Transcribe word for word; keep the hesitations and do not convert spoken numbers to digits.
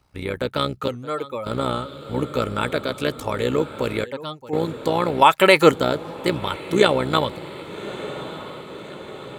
पर्यटकांक कन्नड कळना म्हूण कर्नाटकांतले थोडे लोक पर्यटकांक पळोवन तोंड वांकडें करतात तें मात्तूय आवडना म्हाका.